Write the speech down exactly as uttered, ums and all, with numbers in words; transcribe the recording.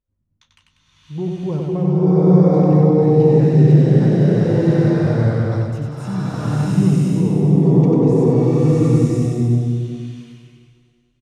Gbogbo àpapọ̀ àti tí